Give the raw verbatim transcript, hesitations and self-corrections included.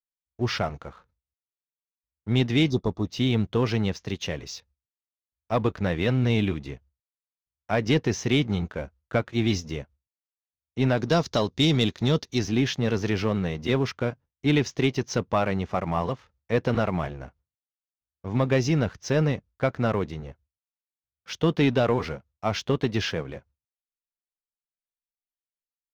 ушанках. Медведи по пути им тоже не встречались. Обыкновенные люди. Одеты средненько, как и везде. Иногда в толпе мелькнет излишне разряженная девушка или встретится пара неформалов, это нормально. В магазинах цены, как на родине. Что-то и дороже, а что-то дешевле.